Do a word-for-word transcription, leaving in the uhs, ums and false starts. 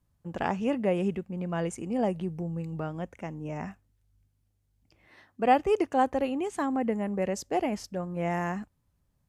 Terakhir, gaya hidup minimalis ini lagi booming banget kan ya. Berarti declutter ini sama dengan beres-beres dong ya.